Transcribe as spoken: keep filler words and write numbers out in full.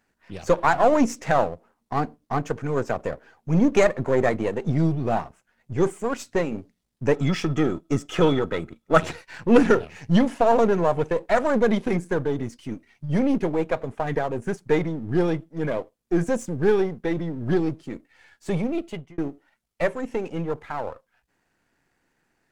Yeah. So I always tell on, entrepreneurs out there, when you get a great idea that you love, your first thing that you should do is kill your baby. Like, literally, yeah. You've fallen in love with it. Everybody thinks their baby's cute. You need to wake up and find out, is this baby really, you know, is this really baby really cute? So you need to do everything in your power